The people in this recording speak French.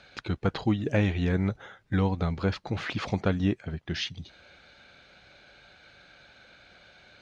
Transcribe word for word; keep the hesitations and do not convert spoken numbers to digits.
quelques patrouilles aériennes lors d'un bref conflit frontalier avec le Chili.